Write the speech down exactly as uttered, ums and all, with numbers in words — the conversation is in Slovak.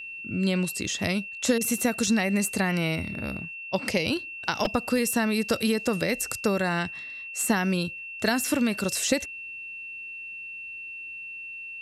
nemusíš, hej. Čo je síce akože na jednej strane uh, OK a opakuje sa mi, je to, je to vec, ktorá sa mi transformuje kroz všetky